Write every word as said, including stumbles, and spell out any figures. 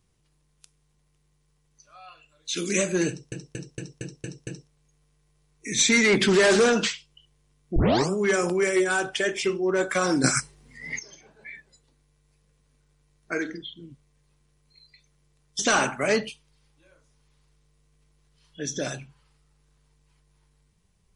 So we have a sitting together. We are wearing our Tetrabuddha Kanda. Hare Krishna. Start, right? Yeah. Let's start.